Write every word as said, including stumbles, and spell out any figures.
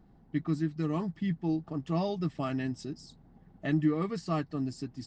Because if the wrong people control the finances and do oversight on the city's